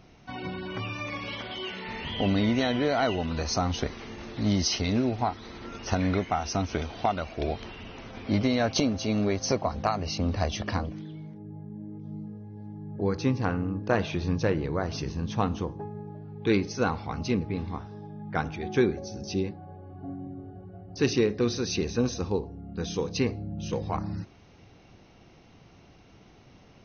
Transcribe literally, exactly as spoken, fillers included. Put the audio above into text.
我们一定要热爱我们的山水，以情入画，才能够把山水画得活。一定要尽精微致广大的心态去看。我经常带学生在野外写生创作，对自然环境的变化感觉最为直接，这些都是写生时候的所见所画。